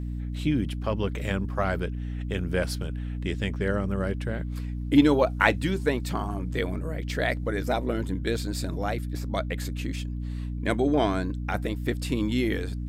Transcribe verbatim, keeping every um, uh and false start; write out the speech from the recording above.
Huge public and private investment. Do you think they're on the right track? You know what? I do think, Tom, they're on the right track. But as I've learned in business and life, it's about execution. Number one, I think fifteen years,